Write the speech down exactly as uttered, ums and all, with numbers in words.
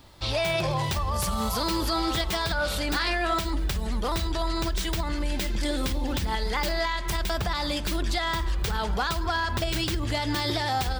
Yeah. Zoom, zoom, zoom, Jacalosi, my room. Boom, boom, boom, what you want me to do? La, la, la, Tapa Valley, Kuja. Wow, wow, wow, baby, you got my love.